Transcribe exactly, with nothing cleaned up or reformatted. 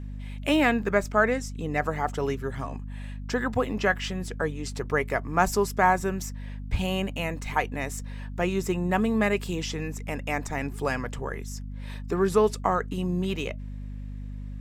And the best part is, you never have to leave your home. Trigger point injections are used to break up muscle spasms, pain, and tightness by using numbing medications and anti-inflammatories. The results are immediate.